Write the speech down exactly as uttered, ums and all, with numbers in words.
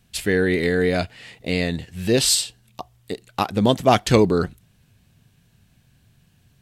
Ferry area. And this, uh, the month of October